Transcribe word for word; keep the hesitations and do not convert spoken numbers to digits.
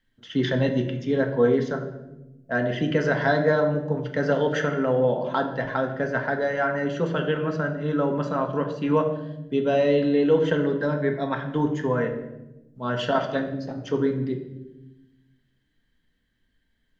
في فنادق كتيرة كويسة. يعني في كذا حاجة، ممكن في كذا اوبشن لو حد حاجة كذا حاجة يعني يشوفها، غير مثلا ايه لو مثلا هتروح سيوة، بيبقى ال- الاوبشن اللي قدامك بيبقى محدود شوية، مش هتعرف تعمل مثلا شوبينج.